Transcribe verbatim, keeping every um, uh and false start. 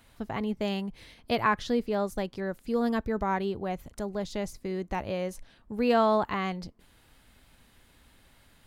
of anything. It actually feels like you're fueling up your body with delicious food that is real and